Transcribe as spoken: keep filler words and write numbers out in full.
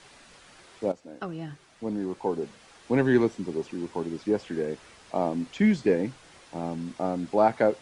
last night. Oh, yeah. When we recorded. Whenever you listen to this, we recorded this yesterday. Um, Tuesday, um, on Blackout